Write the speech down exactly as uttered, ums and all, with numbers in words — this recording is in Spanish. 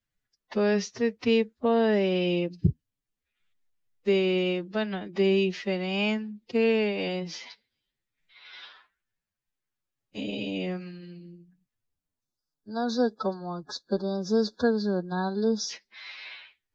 todo este tipo de, de, bueno, de diferentes, em, no sé, como experiencias personales